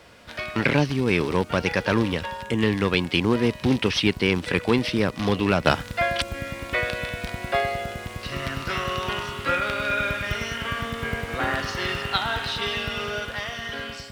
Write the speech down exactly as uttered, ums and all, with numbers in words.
Radio Europa de Cataluña, en el noventa y nueve punto siete en frecuencia modulada.